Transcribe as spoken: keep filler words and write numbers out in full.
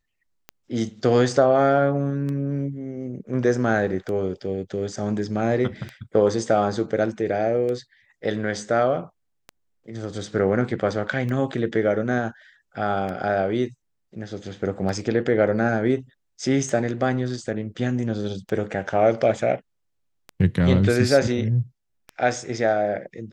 Y todo estaba un, un desmadre, todo, todo, todo estaba un desmadre, todos estaban súper alterados, él no estaba, y nosotros, pero bueno, ¿qué pasó acá? Y no, que le pegaron a, a, a David, y nosotros, pero ¿cómo así que le pegaron a David? Sí, está en el baño, se está limpiando, y nosotros, pero ¿qué acaba de pasar? Que Y acaba, sí, entonces sí. así, así, o sea,